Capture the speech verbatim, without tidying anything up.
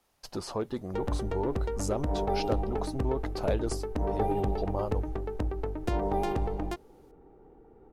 Des heutigen Luxemburg samt Stadt Luxemburg Teil des Imperium Romanum.